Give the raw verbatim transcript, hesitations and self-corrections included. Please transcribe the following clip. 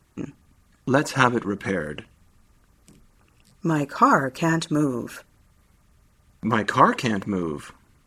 Let's have it repaired. My car can't move. My car can't move.